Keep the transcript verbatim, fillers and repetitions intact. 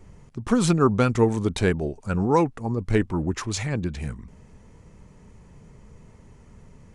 The prisoner bent over the table and wrote on the paper which was handed him.